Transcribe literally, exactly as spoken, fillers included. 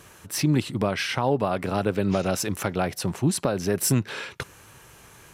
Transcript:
ziemlich überschaubar, gerade wenn wir das im Vergleich zum Fußball setzen.